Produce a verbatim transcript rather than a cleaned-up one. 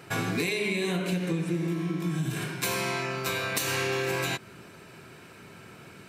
Veja que por vir